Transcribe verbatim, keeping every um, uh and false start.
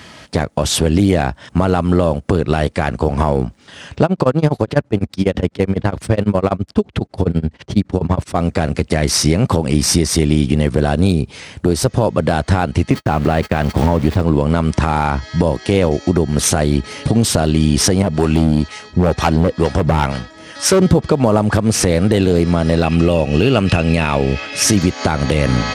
จากออสเตรเลียมาลำลองเปิดรายการของเฮาลำก่อนนี้เฮาก็จัดเป็นเกียรติให้แก่มิตรฮักแฟนหมอลำทุกๆคนที่พร้อมรับฟังการกระจายเสียงของเอเชียเสรีอยู่ในเวลานี้โดยเฉพาะบรรดาท่านที่ติดตามรายการของเฮาอยู่ทางหลวงนำทาบ่อแก้วอุดมไซพงศาลีสยบุรีหัวพันและหลวงพระบางเชิญพบกับหมอลำคำแสนได้เลยมาในลำลองหรือลำทางยาวชีวิตต่างแดน